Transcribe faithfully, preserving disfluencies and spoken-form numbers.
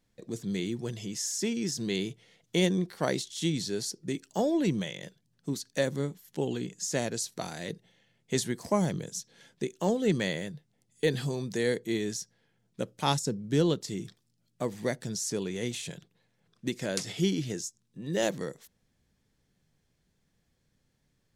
with me when he sees me in Christ Jesus, the only man who's ever fully satisfied his requirements, the only man in whom there is the possibility of reconciliation, because he has never